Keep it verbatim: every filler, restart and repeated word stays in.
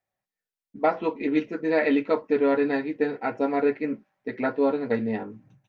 Batzuk ibiltzen dira helikopteroarena egiten atzamarrekin teklatuaren gainean.